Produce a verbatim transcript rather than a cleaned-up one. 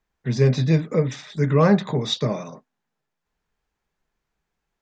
Representative of the grindcore style.